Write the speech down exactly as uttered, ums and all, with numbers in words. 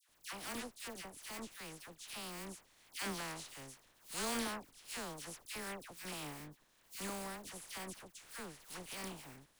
I understood that centuries of chains and lashes will not kill the spirit of man, nor the sense of truth within him.